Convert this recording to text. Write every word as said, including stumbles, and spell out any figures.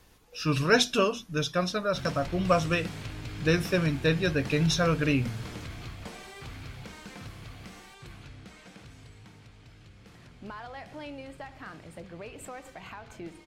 Sus restos descansan en las Catacumbas B del cementerio de Kensal Green. Model Airplane News dot com is a great source for how-tos